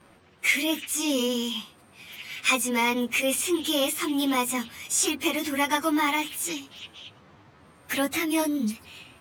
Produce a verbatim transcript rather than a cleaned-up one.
그랬지. 하지만 그 승계의 섭리마저 실패로 돌아가고 말았지. 그렇다면